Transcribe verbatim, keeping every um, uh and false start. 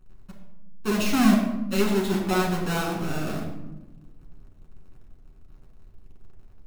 pensioen, eventjes een paar dagen